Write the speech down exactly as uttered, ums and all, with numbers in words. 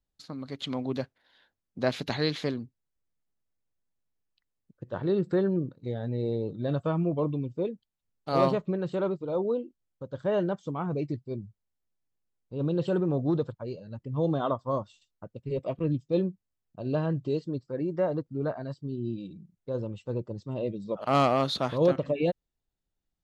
اصلا ما كانتش موجودة، ده في تحليل الفيلم. في تحليل الفيلم يعني، اللي انا فاهمه برضو من الفيلم، هو اه. شاف منة شلبي في الاول، فتخيل نفسه معاها بقيه الفيلم. هي منة شلبي موجوده في الحقيقه، لكن هو ما يعرفهاش. حتى في في اخر الفيلم قال لها انت اسمك فريده، قالت له لا انا اسمي كذا، مش فاكر كان اسمها ايه بالظبط. اه اه صح فهو تمام. تخيل